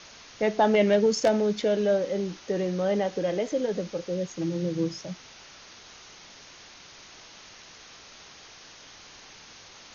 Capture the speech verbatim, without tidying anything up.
Que también me gusta mucho lo- el turismo de naturaleza y los deportes extremos me gustan.